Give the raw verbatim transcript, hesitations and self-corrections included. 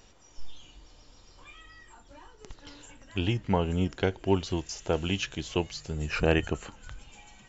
lead магнит как пользоваться табличкой собственный шариков